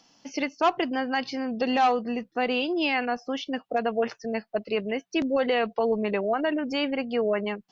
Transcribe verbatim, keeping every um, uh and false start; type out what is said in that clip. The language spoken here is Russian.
Средства предназначены для удовлетворения насущных продовольственных потребностей более полумиллиона людей в регионе.